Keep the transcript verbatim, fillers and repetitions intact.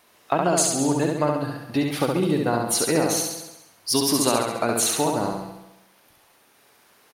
Anderswo nennt man den Familiennamen zuerst, sozusagen als Vornamen.